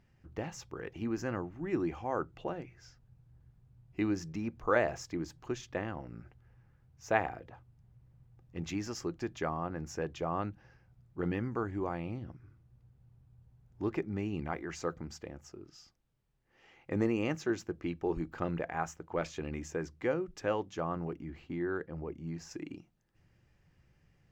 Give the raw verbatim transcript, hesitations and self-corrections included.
desperate. He was in a really hard place. He was depressed. He was pushed down, sad. And Jesus looked at John and said, John, remember who I am. Look at me, not your circumstances. And then he answers the people who come to ask the question, and he says, go tell John what you hear and what you see.